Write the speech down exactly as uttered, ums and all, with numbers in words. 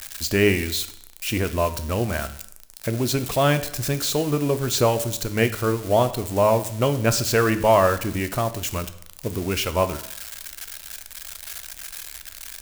These days she had loved no man, and was inclined to think so little of herself as to make her want of love no necessary bar to the accomplishment of the wish of others.